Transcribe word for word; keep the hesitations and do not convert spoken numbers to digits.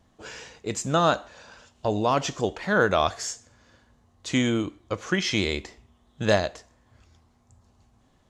It's not a logical paradox to appreciate that